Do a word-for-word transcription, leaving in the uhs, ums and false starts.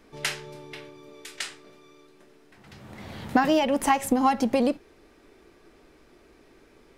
Maria, du zeigst mir heute die beliebten